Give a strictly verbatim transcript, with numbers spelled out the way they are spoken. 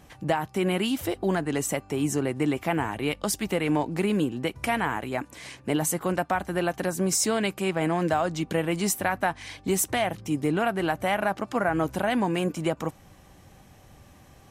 Da Tenerife, una delle sette isole delle Canarie, ospiteremo Grimilde Canaria. Nella seconda parte della trasmissione, che va in onda oggi preregistrata, gli esperti dell'Ora della Terra proporranno tre momenti di approfondimento